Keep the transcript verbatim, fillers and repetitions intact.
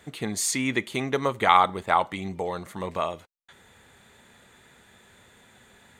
can see the kingdom of God without being born from above.